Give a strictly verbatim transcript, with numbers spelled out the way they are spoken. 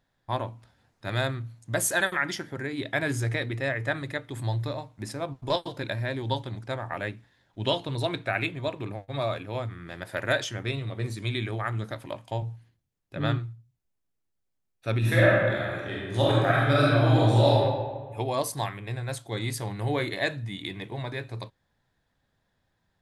عرب. تمام، بس انا ما عنديش الحريه. انا الذكاء بتاعي تم كبته في منطقه بسبب ضغط الاهالي وضغط المجتمع عليا، وضغط النظام التعليمي برضو اللي هو اللي هو ما ما فرقش ما بيني وما بين زميلي اللي هو عنده ذكاء في الارقام. امم. تمام. فبالفعل آه، نظام التعليم بدل ما هو نظام هو يصنع مننا ناس كويسه، وان هو يؤدي ان الامه ديت